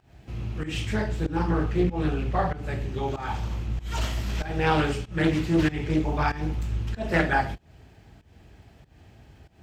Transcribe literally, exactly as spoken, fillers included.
restrict the number of people in a department that can go by. Right now there's maybe too many people buying. Cut that back